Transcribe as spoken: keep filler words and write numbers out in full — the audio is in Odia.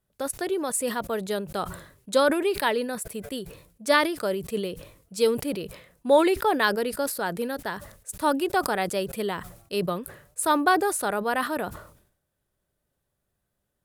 ସତସ୍ତରି ମସିହା ପର୍ଯ୍ୟନ୍ତ ଜରୁରୀକାଳୀନ ସ୍ଥିତି ଜାରି କରିଥିଲେ, ଯେଉଁଥିରେ ମୌଳିକ ନାଗରିକ ସ୍ୱାଧୀନତା ସ୍ଥଗିତ କରାଯାଇଥିଲା ଏବଂ ସମ୍ବାଦ ସରବରାହର